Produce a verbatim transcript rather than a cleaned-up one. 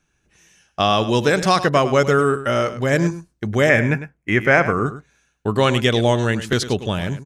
Uh, we'll then talk about whether, uh, when, when, if ever, we're going to get a long-range fiscal plan.